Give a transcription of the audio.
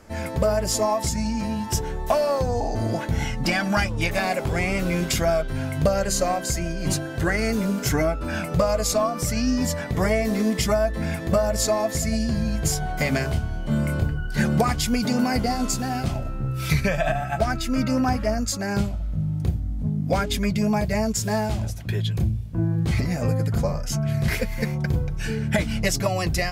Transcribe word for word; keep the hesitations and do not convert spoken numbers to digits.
but it's soft seats. Oh, damn right, you got a brand new truck, but it's soft seats. Brand new truck, but it's soft seats. Brand new truck, but it's soft seats. Hey man, watch me do my dance now. Watch me do my dance now. Watch me do my dance now. That's the pigeon. Yeah, look at the claws. Hey, it's going down.